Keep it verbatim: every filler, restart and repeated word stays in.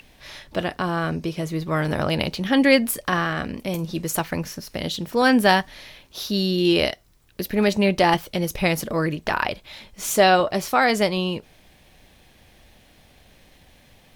But um, because he was born in the early nineteen hundreds um, and he was suffering from Spanish influenza, he was pretty much near death and his parents had already died. So as far as any